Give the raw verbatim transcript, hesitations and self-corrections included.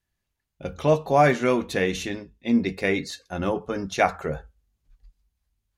A clockwise rotation indicates an open chakra.